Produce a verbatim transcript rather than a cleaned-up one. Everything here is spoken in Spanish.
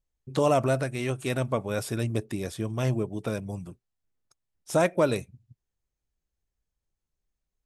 toda la plata que ellos quieran para poder hacer la investigación más hueputa del mundo. ¿Sabes cuál es?